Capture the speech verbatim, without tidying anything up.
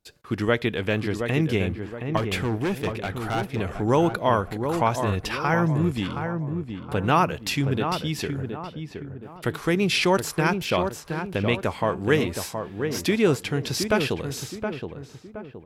who directed Avengers who directed Endgame, Avengers Endgame, are terrific are at crafting a heroic arc heroic across arc an entire movie, entire movie, but not a two-minute teaser. teaser. For creating short, For creating snapshots, short snapshots that make the heart race, the heart race studios turn to specialists. specialists.